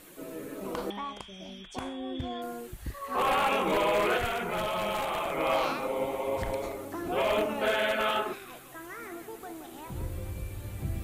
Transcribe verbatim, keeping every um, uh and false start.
Birthday to you. Amore amore.